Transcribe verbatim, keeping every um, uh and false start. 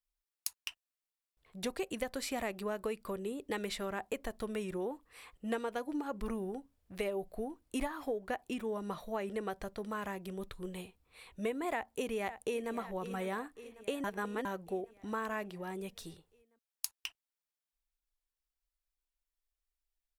Njũkĩ ithatũ cia rangi wa ngoikoni na mĩcora ĩtatũ mĩirũ na mathagu ma buruu theũku irahũnga irũa mahũa-inĩ matatũ ma rangi mũtune. Mĩmera ĩrĩa ĩna mahũa maya ĩna mathangũ ma rangi wa nyeki.